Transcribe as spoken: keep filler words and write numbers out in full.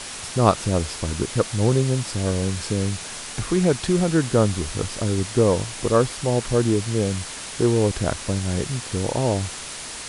Not satisfied, but kept moaning and sorrowing, saying, "If we had two hundred guns with us, I would go, but our small party of men, they will attack by night and kill all."